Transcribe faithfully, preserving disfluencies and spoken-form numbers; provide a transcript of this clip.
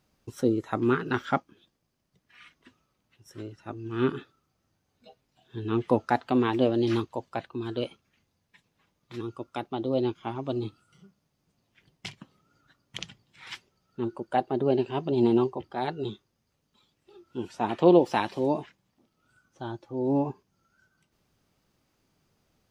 สื่อธรรมะนะครับสื่อธรรมะน้องกบกัดก็มาด้วยวันนี้น้องกบกัดก็มาด้วยน้องกบกัดมาด้วยนะครับวันนี้น้องกบกัดมาด้วยนะครับวันนี้น้องกบกัดนี่สาธุลูกสาธุสาธุ